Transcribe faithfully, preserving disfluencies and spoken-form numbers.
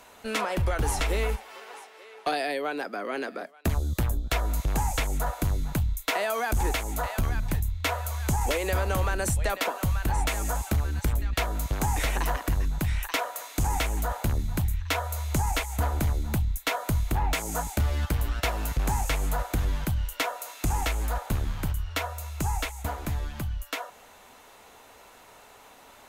My brothers, hey. Oi, oi, run that back, run that back. Hey, yo, rapid. Well, you never know, man, a step up.